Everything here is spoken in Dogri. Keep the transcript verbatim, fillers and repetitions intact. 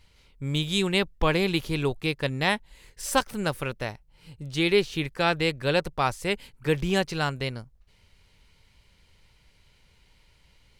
मिगी उ'नें पढ़े-लिखे लोकें कन्नै सख्त नफरत ऐ जेह्ड़े शिड़का दे गलत पासेै गड्डियां चलांदे न।